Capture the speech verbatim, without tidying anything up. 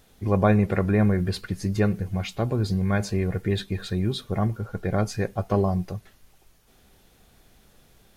Глобальной проблемой в беспрецедентных масштабах занимается Европейский союз в рамках операции «Аталанта».